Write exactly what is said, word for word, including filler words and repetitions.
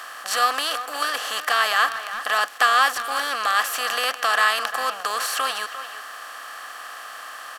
जमी उल हिकाया र ताज उल मासिरले तराइनको दोस्रो युद्ध